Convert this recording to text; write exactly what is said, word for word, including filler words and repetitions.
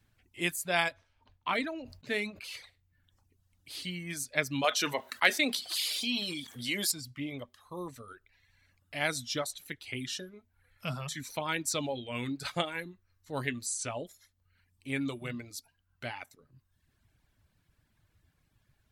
It's that I don't think he's as much of a... I think he uses being a pervert as justification uh-huh. to find some alone time for himself in the women's bathroom.